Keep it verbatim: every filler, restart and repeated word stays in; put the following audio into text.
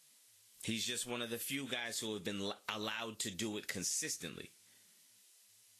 He's just one of the few guys who have been allowed to do it consistently.